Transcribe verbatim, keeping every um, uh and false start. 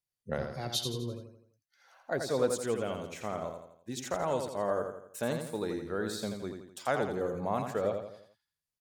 Right. Absolutely. All right, so let's drill down the trial. These trials are thankfully very simply titled. They are mantra